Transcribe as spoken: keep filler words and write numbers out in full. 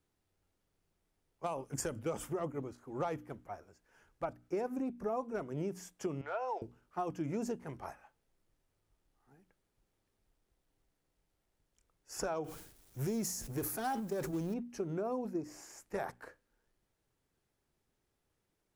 Well, except those programmers who write compilers. But every programmer needs to know how to use a compiler. Right? So this, the fact that we need to know this stack